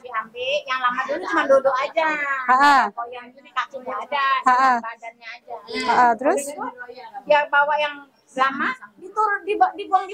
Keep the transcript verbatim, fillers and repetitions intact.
diambil, yang lama dulu cuma duduk aja. Kalau yang ini kaki nggak ada, badannya aja. Ha-ha. Terus? Ya bawa yang lama, diturun, dibuang di